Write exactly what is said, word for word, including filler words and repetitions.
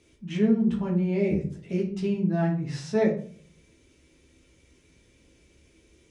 June twenty-eighth, eighteen ninety-six.